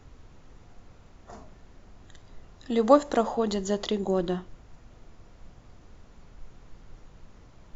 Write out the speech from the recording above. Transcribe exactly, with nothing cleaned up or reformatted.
любовь проходит за три года